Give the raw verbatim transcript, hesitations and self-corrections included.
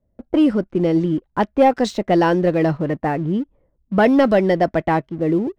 ರಾತ್ರಿ ಹೊತ್ತಿನಲ್ಲಿ ಅತ್ಯಾಕರ್ಷಕ ಲಾಂದ್ರಗಳ ಹೊರತಾಗಿ ಬಣ್ಣ ಬಣ್ಣದ ಪಟಾಕಿಗಳು